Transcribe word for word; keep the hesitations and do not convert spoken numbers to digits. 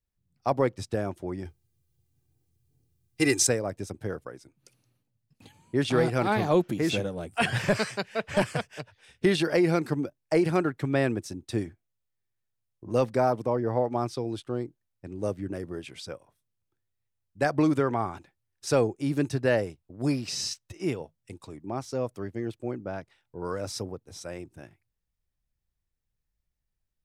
I'll break this down for you. He didn't say it like this. I'm paraphrasing. Here's your eight hundred. I, I hope he said your, it like that. Here's your eight hundred, eight hundred commandments in two. Love God with all your heart, mind, soul, and strength, and love your neighbor as yourself. That blew their mind. So even today, we still, include myself, three fingers pointing back, wrestle with the same thing.